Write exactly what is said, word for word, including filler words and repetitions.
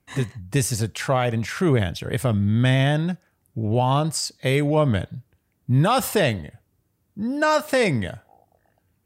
th this is a tried and true answer. If a man wants a woman, nothing, nothing